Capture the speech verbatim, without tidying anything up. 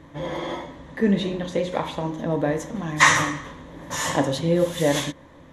kunnen zien, nog steeds op afstand en wel buiten. Maar uh, ja, het was heel gezellig.